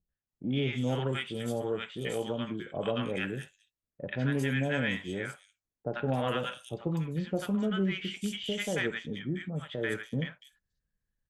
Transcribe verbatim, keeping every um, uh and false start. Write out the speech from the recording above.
İyi, Norveçli, Norveçli. Oradan bir adam geldi. Efendim ne benziyor? Takım arada, takım bizim takımda değişik hiç şey kaybetmiyor. Büyük maç kaybetmiyor.